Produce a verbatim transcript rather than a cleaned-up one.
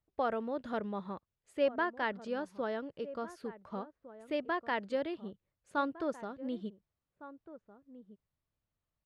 ପରମୋ ଧର୍ମଃ, ସେବା କାର୍ଯ୍ୟ ସ୍ୱୟଂ ଏକ ସୁଖ, ସେବା କାର୍ଯ୍ୟରେ ହିଁ ସନ୍ତୋଷ ନିହିତ।